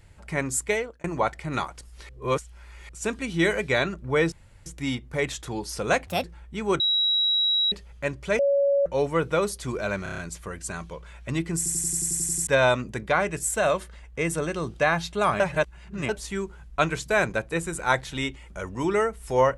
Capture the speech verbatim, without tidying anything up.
can scale and what cannot. Simply here again with the page tool selected, you would and place over those two elements, for example, and you can see the, the guide itself is a little dashed line that helps you understand that this is actually a ruler for